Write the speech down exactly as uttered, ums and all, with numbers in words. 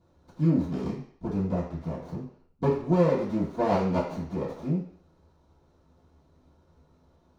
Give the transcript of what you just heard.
You did, put in Doctor Johnson. But where did you find that suggestion?